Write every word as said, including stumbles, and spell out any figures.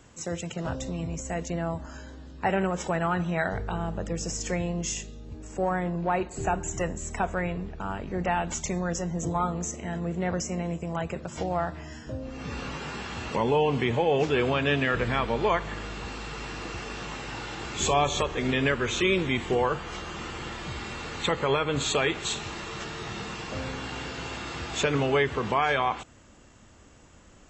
The surgeon came up to me and he said, you know, I don't know what's going on here, uh, but there's a strange foreign white substance covering uh, your dad's tumors in his lungs, and we've never seen anything like it before. Well, lo and behold, they went in there to have a look, saw something they'd never seen before, took eleven sites, sent them away for biopsy.